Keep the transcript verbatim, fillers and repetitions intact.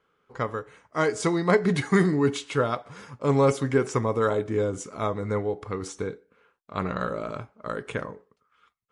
cover. All right, so we might be doing Witch Trap unless we get some other ideas, um, and then we'll post it on our uh, our account.